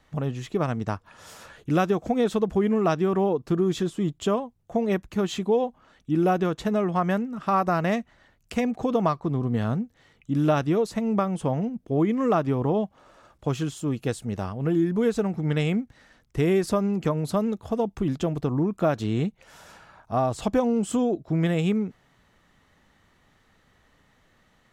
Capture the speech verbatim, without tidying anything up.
보내주시기 바랍니다. 일라디오 콩에서도 보이는 라디오로 들으실 수 있죠. 콩 앱 켜시고 일라디오 채널 화면 하단에 캠코더 마크 누르면 일라디오 생방송 보이는 라디오로 보실 수 있겠습니다. 오늘 일 부에서는 국민의힘 대선 경선 컷오프 일정부터 룰까지 아, 서병수 국민의힘